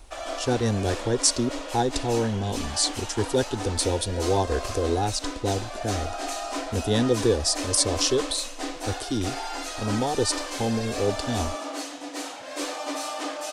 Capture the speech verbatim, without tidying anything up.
shut in by quite steep, high-towering mountains, which reflected themselves in the water to their last clouded crag. And at the end of this, I saw ships, a quay, and a modest, homely old town.